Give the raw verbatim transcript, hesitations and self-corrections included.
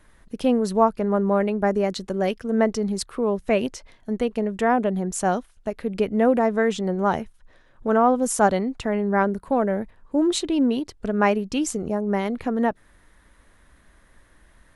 The king was walking one morning by the edge of the lake, lamenting his cruel fate, and thinking of drowning himself, that could get no diversion in life, when all of a sudden, turning round the corner, whom should he meet but a mighty decent young man coming up.